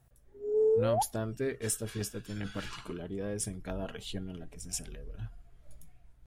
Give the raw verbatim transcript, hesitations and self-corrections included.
No obstante, esta fiesta tiene particularidades en cada región en la que se celebra.